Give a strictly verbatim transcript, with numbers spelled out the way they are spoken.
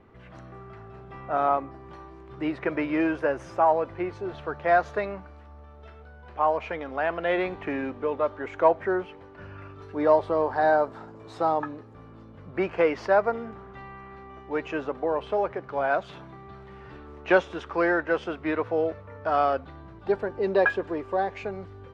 Um, these can be used as solid pieces for casting, polishing, and laminating to build up your sculptures. We also have some B K seven, which is a borosilicate glass, just as clear, just as beautiful, uh, different index of refraction,